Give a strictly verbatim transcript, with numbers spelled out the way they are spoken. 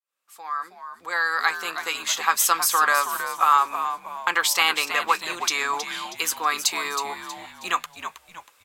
form where I think that you should have some sort of um, understanding that what you do is going to, you know, you know, you know